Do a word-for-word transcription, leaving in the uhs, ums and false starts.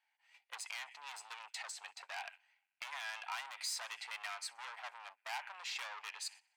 As Anthony is living testament to that. And I am excited to announce we are having him back on the show to discuss